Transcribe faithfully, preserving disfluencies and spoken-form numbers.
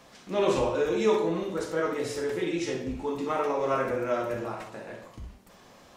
Non lo so, io comunque spero di essere felice e di continuare a lavorare per, per l'arte, ecco.